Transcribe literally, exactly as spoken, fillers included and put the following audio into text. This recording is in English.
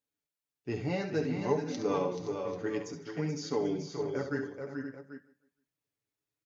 The hand that evokes love and creates a twin soul for every every every